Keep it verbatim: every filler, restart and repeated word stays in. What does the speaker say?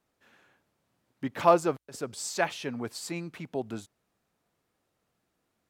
because of this obsession with seeing people deserve.